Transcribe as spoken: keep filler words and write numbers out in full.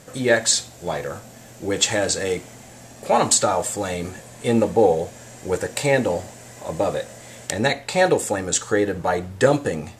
E X lighter, which has a quantum style flame in the bowl with a candle above it. And that candle flame is created by dumping